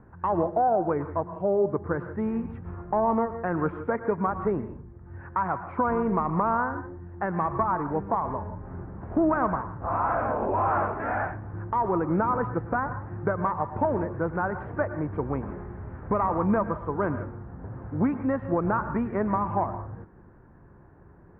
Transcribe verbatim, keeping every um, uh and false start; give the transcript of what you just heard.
I will always uphold the prestige, honor, and respect of my team. I have trained my mind, and my body will follow. Who am I? I'm a Wildcat. I will acknowledge the fact that my opponent does not expect me to win, but I will never surrender. Weakness will not be in my heart.